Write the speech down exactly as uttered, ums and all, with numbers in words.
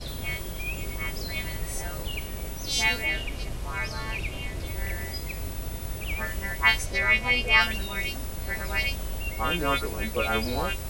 They're heading down in the morning for her wedding. I'm not going, but I want